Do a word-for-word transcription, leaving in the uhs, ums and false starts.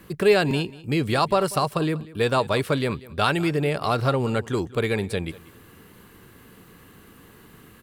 విక్రయాన్ని మీ వ్యాపార సాఫల్యం లేదా వైఫల్యం దాని మీదనే ఆధారం ఉన్నట్లు పరిగణించండి.